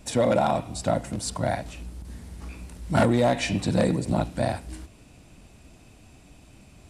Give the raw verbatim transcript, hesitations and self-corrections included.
throw it out and start from scratch. My reaction today was not bad.